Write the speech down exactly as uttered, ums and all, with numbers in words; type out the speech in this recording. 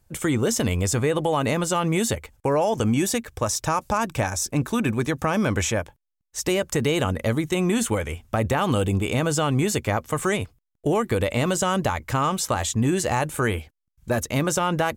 Free listening is available on Amazon Music for all the music plus top podcasts included with your Prime membership. Stay up to date on everything newsworthy by downloading the Amazon Music app for free. Or go to amazon.com slash news ad free. That's amazon dot